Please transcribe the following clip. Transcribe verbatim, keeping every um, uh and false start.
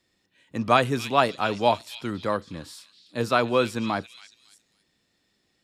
And by his light I walked through darkness, as I was in my